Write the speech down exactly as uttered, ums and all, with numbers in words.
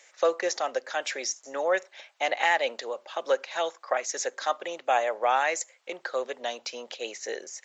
focused on the country's north and adding to a public health crisis accompanied by a rise in COVID nineteen cases.